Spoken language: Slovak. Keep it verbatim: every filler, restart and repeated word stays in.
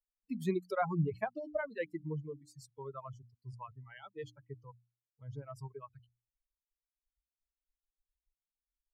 typ ženy, ktorá ho nechá to opraviť, aj keď možno by si spovedala, že toto zvládnem aj ja, vieš, takéto, moja žena raz hovorila taký